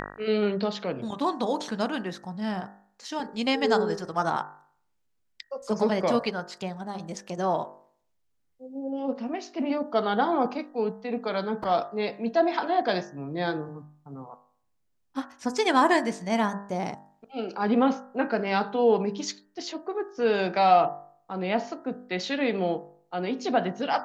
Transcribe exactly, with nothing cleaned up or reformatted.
うん、確かに。もうどんどん大きくなるんですかね。私はにねんめなのでちょっとまだそっかそこまで長期そっか。の知見はないんですけど。おー、試してみようかな。ランは結構売ってるから、なんかね、見た目華やかですもんね、あの、花は。あ、そっちにもあるんですね、ランって。うん、あります。なんかね、あと、メキシコって植物が、あの、安くって種類も、あの、市場でずらっ